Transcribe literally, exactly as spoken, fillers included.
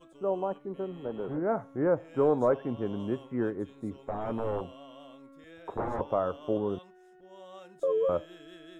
Still in Lexington? Yeah, yeah, still in Lexington, and this year it's the final qualifier for uh,